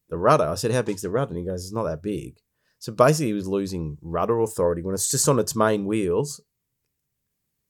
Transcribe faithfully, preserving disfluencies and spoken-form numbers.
the rudder. I said, how big's the rudder? And he goes, it's not that big. So basically he was losing rudder authority when it's just on its main wheels.